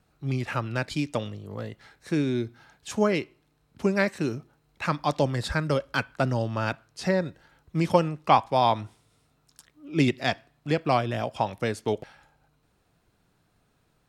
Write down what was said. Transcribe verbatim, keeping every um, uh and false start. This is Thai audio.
มีทำหน้าที่ตรงนี้ไว้คือช่วยพูดง่ายคือทำออโตเมชันโดยอัตโนมัติเช่นมีคนกรอกฟอร์ม lead ad เรียบร้อยแล้วของ Facebook